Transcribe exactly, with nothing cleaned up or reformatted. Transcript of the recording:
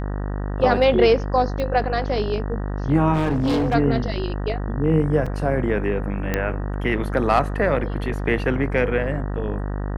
कि आज हमें के ड्रेस कॉस्ट्यूम रखना चाहिए, कुछ यार ये थीम ये रखना चाहिए क्या? ये ये अच्छा आइडिया दिया तुमने यार, कि उसका लास्ट है और कुछ स्पेशल भी कर रहे हैं तो